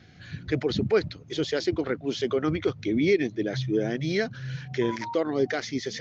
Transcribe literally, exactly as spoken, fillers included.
que por supuesto, eso se hace con recursos económicos que vienen de la ciudadanía, que en el entorno de casi sesenta